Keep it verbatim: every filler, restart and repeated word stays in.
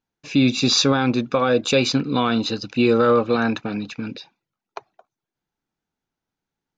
The refuge is surrounded by adjacent lines of the Bureau of Land Management.